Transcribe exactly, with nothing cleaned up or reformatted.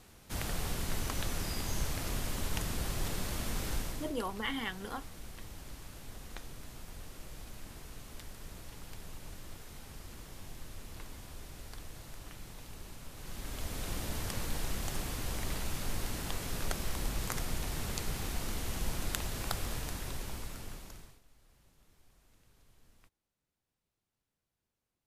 Rất nhiều mã hàng nữa.